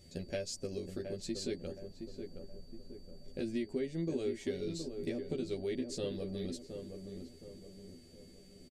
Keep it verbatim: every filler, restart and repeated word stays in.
and pass the low-frequency signal. As the equation below shows, the output is a weighted sum of the most